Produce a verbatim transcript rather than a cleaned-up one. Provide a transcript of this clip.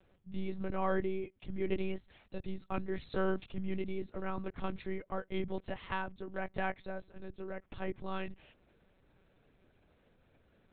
these minority communities, that these underserved communities around the country are able to have direct access and a direct pipeline